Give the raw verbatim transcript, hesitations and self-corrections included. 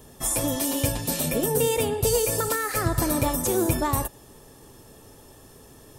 Rindik-rindik memaha panada jubat.